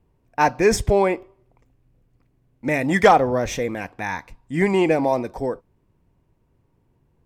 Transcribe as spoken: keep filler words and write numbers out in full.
At this point, man, you got to rush A-Mac back. You need him on the court.